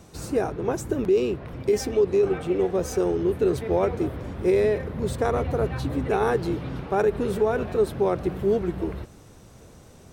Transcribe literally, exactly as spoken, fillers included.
Mas também esse modelo de inovação no transporte é buscar atratividade para que o usuário do transporte público